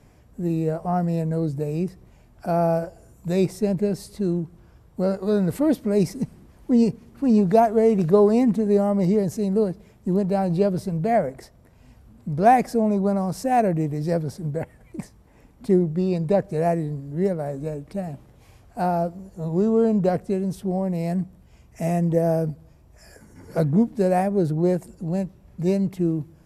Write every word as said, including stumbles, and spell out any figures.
the uh, Army in those days. Uh, they sent us to, well, well in the first place, when you, when you got ready to go into the Army here in Saint Louis, you went down to Jefferson Barracks. Blacks only went on Saturday to Jefferson Barracks to be inducted. I didn't realize that at the time. Uh, we were inducted and sworn in, and uh, a group that I was with went then to